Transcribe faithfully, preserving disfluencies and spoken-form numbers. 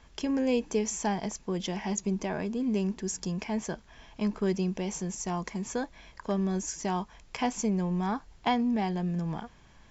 Cumulative sun exposure has been directly linked to skin cancer, including basal cell cancer, squamous cell carcinoma, and melanoma.